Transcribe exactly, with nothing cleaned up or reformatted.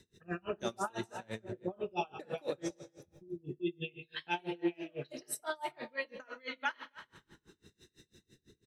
Comes to the side. It just felt like I read that really bad.